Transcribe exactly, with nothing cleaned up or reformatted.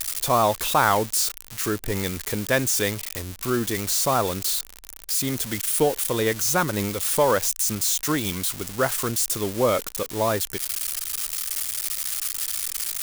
Tile clouds, drooping and condensing in brooding silence, seem to be thoughtfully examining the forests and streams with reference to the work that lies beneath.